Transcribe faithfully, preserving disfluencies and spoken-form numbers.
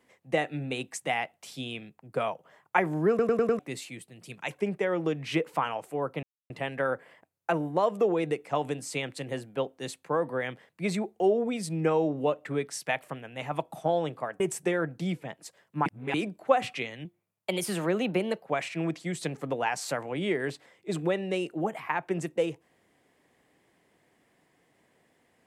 that makes that team go. I really, really like this Houston team. I think they're a legit Final Four contender. I love the way that Kelvin Sampson has built this program because you always know what to expect from them. They have a calling card. It's their defense. My big question, and this has really been the question with Houston for the last several years, is when they, what happens if they